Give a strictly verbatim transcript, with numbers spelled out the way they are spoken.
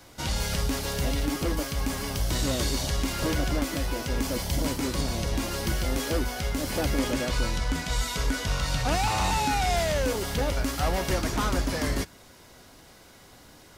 And he pretty much, yeah, it's pretty much one second, so it's like twenty-three twenty. Oh, let's talk about that one. Oh! I won't be on the commentary.